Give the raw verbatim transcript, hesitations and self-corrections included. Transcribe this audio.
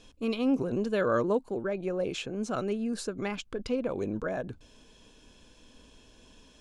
In England, there are local regulations on the use of mashed potato in bread.